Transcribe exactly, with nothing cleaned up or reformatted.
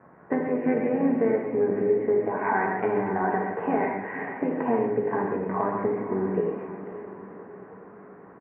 But if you're doing this movies with the heart and a lot of care, it can become important movies.